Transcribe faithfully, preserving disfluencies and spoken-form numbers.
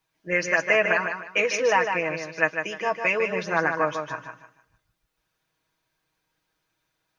Des de terra és la que es practica a peu des de la costa.